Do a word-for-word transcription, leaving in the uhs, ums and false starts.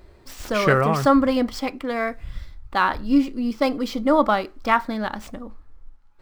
So sure if there's are. somebody in particular that you you think we should know about, definitely let us know.